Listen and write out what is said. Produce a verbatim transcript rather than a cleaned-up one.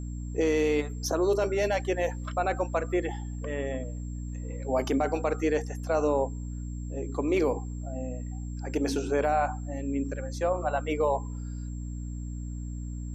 Eh, saludo también a quienes van a compartir, eh, eh, o a quien va a compartir este estrado eh, conmigo, eh, a quien me sucederá en mi intervención, al amigo